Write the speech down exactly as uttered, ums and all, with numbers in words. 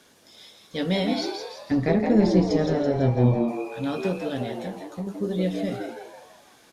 I a més, encara que desitjara de debò anar a altre planeta, com ho podria fer?